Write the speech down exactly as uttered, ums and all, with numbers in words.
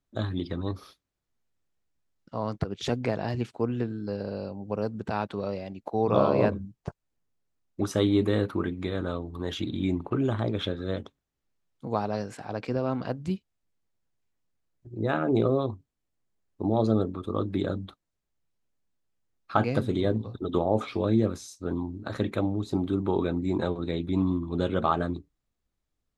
اهلي كمان. اه انت بتشجع الاهلي في كل المباريات بتاعته بقى، يعني كورة اه، يد. وسيدات ورجالة وناشئين كل حاجة شغال. وعلى على كده بقى مأدي. يعني اه، في معظم البطولات بيأدوا. حتى في جامد اليد والله. كانوا ضعاف شوية، بس من آخر كام موسم دول بقوا جامدين أوي، جايبين مدرب عالمي.